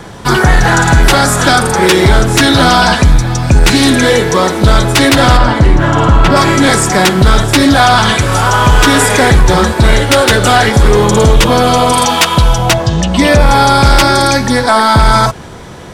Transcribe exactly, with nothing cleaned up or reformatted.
First I pray until I delay but not deny. Darkness cannot deny. This kind of night no the vibe no more. Yeah, yeah.